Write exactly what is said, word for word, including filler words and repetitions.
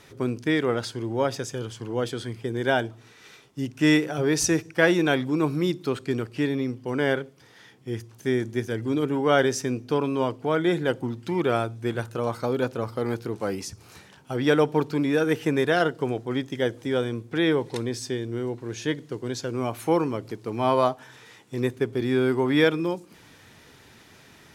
puntero a las uruguayas y a los uruguayos en general, y que a veces caen algunos mitos que nos quieren imponer este, desde algunos lugares en torno a cuál es la cultura de las trabajadoras trabajadoras en nuestro país. Había la oportunidad de generar como política activa de empleo con ese nuevo proyecto, con esa nueva forma que tomaba en este periodo de gobierno,